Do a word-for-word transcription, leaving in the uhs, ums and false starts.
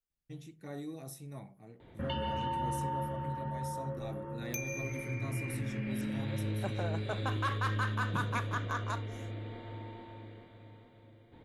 a gente caiu assim, não, a, vamos, a gente vai ser uma família mais saudável. Daí a mãe parou de fritar a salsicha e cozinhava a salsicha.